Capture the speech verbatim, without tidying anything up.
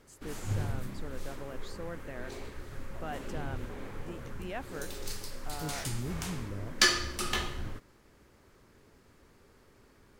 It's this um, sort of double-edged sword there, but um, the the effort. Uh,